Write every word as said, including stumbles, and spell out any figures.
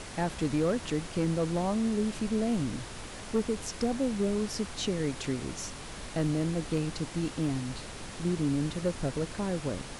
After the orchard came the long leafy lane, with its double rows of cherry trees, and then the gate at the end, leading into the public highway.